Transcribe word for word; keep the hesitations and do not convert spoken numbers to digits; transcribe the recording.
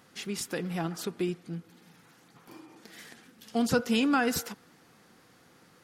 Geschwister im Herrn zu beten. Unser Thema ist